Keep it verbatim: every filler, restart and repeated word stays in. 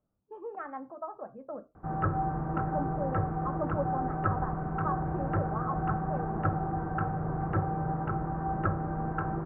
ที่งานนั้นกูต้องสวยที่สุดชมพูเอาชมพูตัวไหนเอาแบบความคิ้วหรือว่าเอาพาสเทล